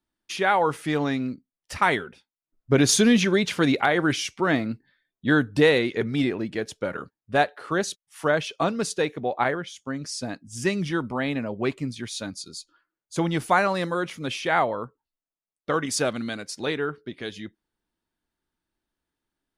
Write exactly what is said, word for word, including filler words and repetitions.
shower feeling tired. But as soon as you reach for the Irish Spring, your day immediately gets better. That crisp, fresh, unmistakable Irish Spring scent zings your brain and awakens your senses. So when you finally emerge from the shower, thirty-seven minutes later, because you